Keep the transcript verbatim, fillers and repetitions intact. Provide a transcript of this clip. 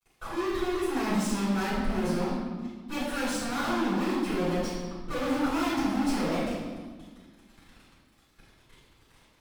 According to His Majesty in my proposal, he at first not only ridiculed it, but was inclined to veto it.